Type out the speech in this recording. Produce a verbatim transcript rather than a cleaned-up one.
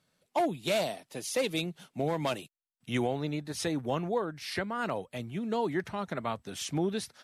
Oh, yeah, to saving more money. You only need to say one word, Shimano, and you know you're talking about the smoothest,